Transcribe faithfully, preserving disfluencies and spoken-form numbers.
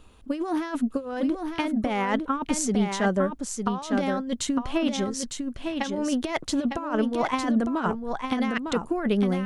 We will have good we will have and bad opposite and bad each other, opposite all each other, down the two pages. The two pages. And when we get to the bottom, we we'll add them up we'll add and act up accordingly. And